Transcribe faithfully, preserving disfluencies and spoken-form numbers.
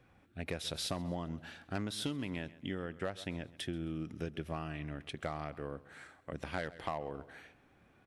I guess, a someone. I'm assuming it. You're addressing it to the divine or to God or or the higher power.